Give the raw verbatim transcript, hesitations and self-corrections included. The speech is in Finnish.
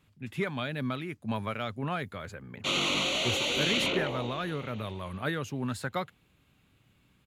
nyt hieman enemmän liikkumavaraa kuin aikaisemmin. Jos risteävällä ajoradalla on ajosuunnassa kaksi